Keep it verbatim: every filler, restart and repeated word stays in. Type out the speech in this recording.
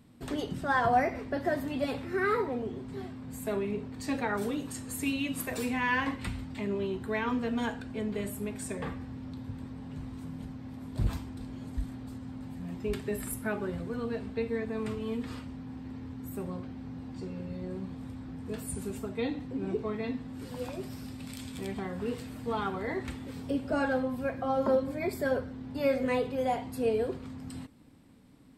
wheat flour because we didn't have any. So we took our wheat seeds that we had and we ground them up in this mixer. And I think this is probably a little bit bigger than we need. So we'll do this. Does this look good? You want to pour it in? Yes. There's our wheat flour. It got over all over, so yours might do that too.